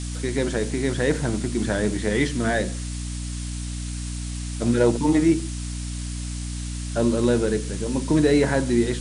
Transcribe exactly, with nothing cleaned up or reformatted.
كده كده مش هي- كده كده مش هيفهم الفكرة، مش هي- مش هيعيش معاك. اما لو كوميدي، الله الله يبارك لك، اما الكوميدي اي حد بيعيش